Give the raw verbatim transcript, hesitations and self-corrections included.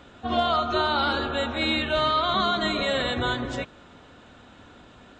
با قلب ویرانه من